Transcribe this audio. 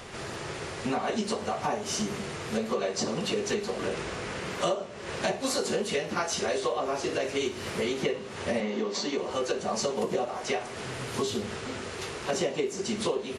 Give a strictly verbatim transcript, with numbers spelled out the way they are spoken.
哪一种的爱心能够来成全这种人？而哎，不是成全他起来说啊，他现在可以每一天哎有吃有喝，正常生活，不要打架，不是，他现在可以自己做一